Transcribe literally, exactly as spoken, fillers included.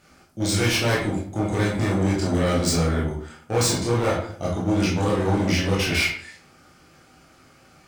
uz već najkonkurentnije uvjete u gradu Zagrebu. Osim toga, ako budeš boravio ovdje, uživat ćeš